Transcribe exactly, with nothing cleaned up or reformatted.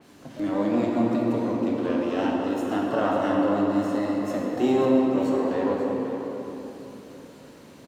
Me voy muy contento porque en realidad están trabajando en ese sentido los obreros.